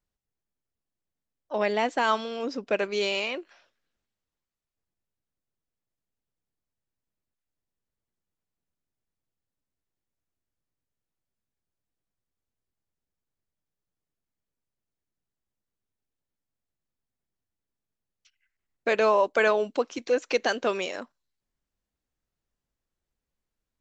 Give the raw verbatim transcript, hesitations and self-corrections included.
Hola, Samu, súper bien. Pero, pero un poquito es que tanto miedo.